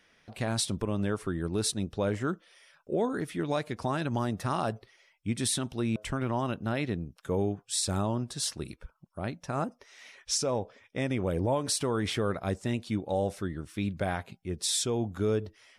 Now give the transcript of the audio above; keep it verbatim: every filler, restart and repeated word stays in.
podcast and put on there for your listening pleasure. Or if you're like a client of mine, Todd, you just simply turn it on at night and go sound to sleep. Right, Todd? So anyway, long story short, I thank you all for your feedback. It's so good